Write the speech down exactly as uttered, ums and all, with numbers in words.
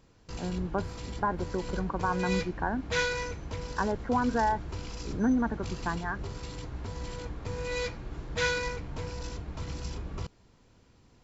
bo bardzo się ukierunkowałam na musical, ale czułam, że no nie ma tego pisania.